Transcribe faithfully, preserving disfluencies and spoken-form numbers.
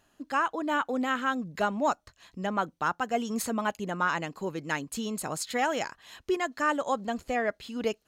Kauna-unahang gamot na magpapagaling sa mga tinamaan ng COVID nineteen sa Australia, pinagkaloob ng Therapeutic